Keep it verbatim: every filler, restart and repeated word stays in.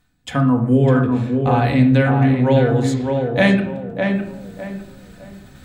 Turner Ward uh, in their uh, new in roles. Their new roles. And, and